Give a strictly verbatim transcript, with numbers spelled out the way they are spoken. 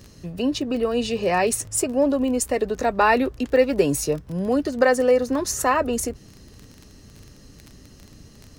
vinte bilhões de reais, segundo o Ministério do Trabalho e Previdência. Muitos brasileiros não sabem se